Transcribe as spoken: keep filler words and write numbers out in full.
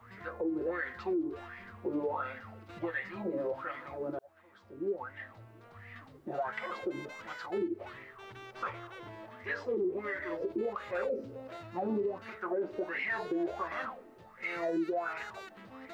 over there too, we want to get an email from me when I post a new one. And I post them once a week. So this little word is interface. I only want to get the rest of the headband for now. And uh,